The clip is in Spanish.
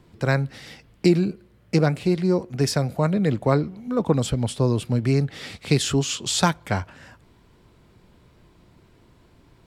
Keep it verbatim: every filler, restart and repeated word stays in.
El Evangelio de San Juan, en el cual lo conocemos todos muy bien, Jesús saca